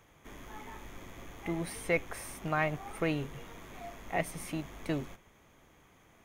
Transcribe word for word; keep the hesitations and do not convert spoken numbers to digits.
two six nine three S C C two.